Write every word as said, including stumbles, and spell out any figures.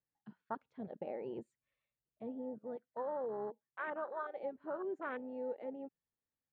a fuck ton of berries. And he's like, oh, I don't want to impose on you anymore.